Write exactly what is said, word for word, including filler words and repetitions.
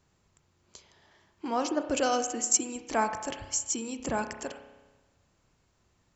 можно пожалуйста синий трактор синий трактор